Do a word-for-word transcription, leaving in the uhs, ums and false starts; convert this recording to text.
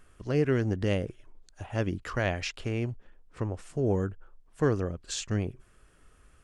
Later in the day, a heavy crash came from a ford further up the stream.